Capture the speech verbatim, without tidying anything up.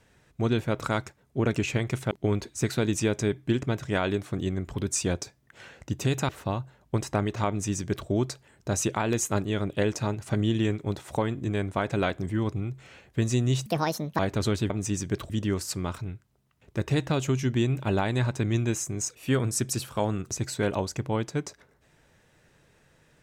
Modelvertrag oder Geschenke und sexualisierte Bildmaterialien von ihnen produziert. Die Täter und damit haben sie sie bedroht, dass sie alles an ihren Eltern, Familien und Freundinnen weiterleiten würden, wenn sie nicht gehorchen. Weiter solche haben sie sie bedroht, Videos zu machen. Der Täter Jo Joo-bin alleine hatte mindestens vierundsiebzig Frauen sexuell ausgebeutet.